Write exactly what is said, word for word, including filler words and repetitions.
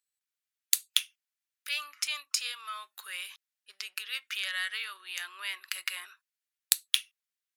Piny tin tye ma okwe i digri piero aryo wi angwen keken.